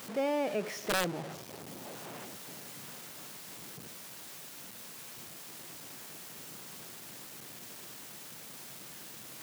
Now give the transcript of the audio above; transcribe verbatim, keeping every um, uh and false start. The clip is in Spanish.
de extremo.